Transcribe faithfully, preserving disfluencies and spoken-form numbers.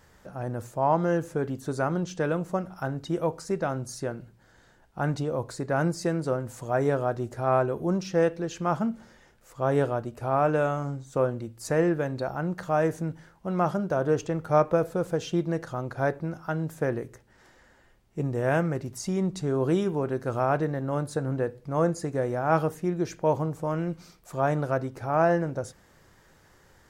Eine Formel für die Zusammenstellung von Antioxidantien. Antioxidantien sollen freie Radikale unschädlich machen. Freie Radikale sollen die Zellwände angreifen und machen dadurch den Körper für verschiedene Krankheiten anfällig. In der Medizintheorie wurde gerade in den neunzehnhundertneunziger Jahren viel gesprochen von freien Radikalen und das